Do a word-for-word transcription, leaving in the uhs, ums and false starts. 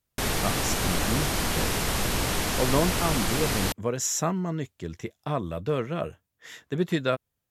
fanns en nyckel. Av någon anledning var det samma nyckel till alla dörrar. Det betydde